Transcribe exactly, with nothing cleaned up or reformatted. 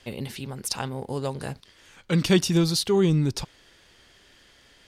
in a few months' time or, or longer. And Katie, there was a story in the